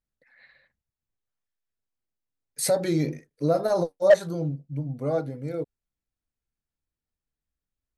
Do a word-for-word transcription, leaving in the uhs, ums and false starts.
Sabe, lá na loja de um, de um brother meu,